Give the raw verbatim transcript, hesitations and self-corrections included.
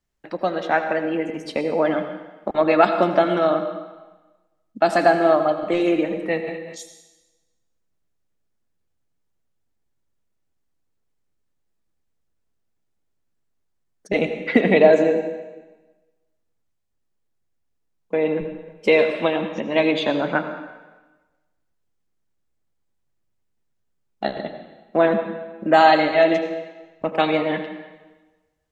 Después cuando ya aprendís decís, che, que bueno, como que vas contando, vas sacando materias, ¿viste? Sí, gracias. Bueno, che, bueno, tendrá que ir yendo ya. Dale. Bueno, dale, dale. Vos también, ¿eh?